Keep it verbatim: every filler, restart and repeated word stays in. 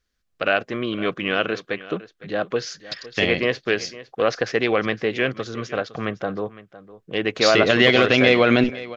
para darte mi, mi opinión al respecto. Ya pues sé que Sí. tienes pues cosas que hacer igualmente yo, entonces me estarás comentando eh, de qué va el Sí, el día asunto que lo por tenga ese anime. igualmente.